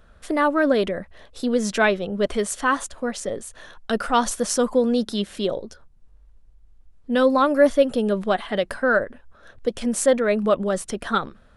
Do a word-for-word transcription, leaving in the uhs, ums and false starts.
An hour later, he was driving with his fast horses across the Sokolniki field. No longer thinking of what had occurred, but considering what was to come.